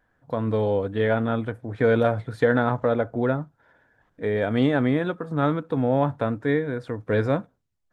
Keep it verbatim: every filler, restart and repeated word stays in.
cuando llegan al refugio de las luciérnagas para la cura. Eh, a mí, a mí en lo personal me tomó bastante de sorpresa.